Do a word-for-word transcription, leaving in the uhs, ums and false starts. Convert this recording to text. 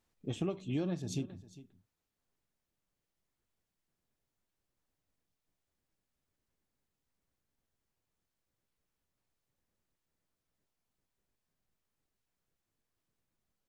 Eso es lo que yo necesito.